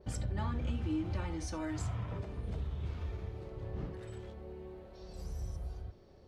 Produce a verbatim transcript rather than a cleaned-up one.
Non-avian dinosaurs.